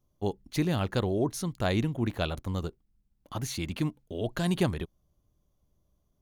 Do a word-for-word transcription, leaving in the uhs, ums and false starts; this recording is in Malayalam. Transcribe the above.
ഓ ചില ആൾക്കാർ ഓട്സും തൈരും കൂടി കലർത്തുന്നത്, അത് ശരിക്കും ഓക്കാനിക്കാൻ വരും.